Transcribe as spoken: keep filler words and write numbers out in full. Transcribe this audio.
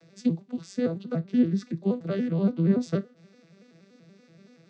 cinco por cento daqueles que contraíram a doença